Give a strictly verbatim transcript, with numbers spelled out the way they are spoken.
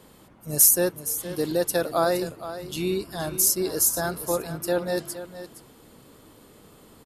Instead, the letter I, G, and C stand for Internet